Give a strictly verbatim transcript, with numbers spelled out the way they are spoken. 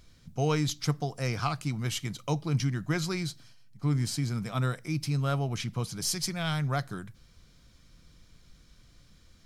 boys triple A hockey with Michigan's Oakland Junior Grizzlies, including the season at the under eighteen level, where she posted a sixty-nine record.